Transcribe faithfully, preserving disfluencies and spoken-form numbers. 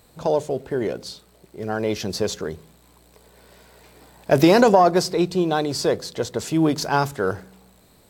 colorful periods in our nation's history. At the end of August eighteen ninety-six, just a few weeks after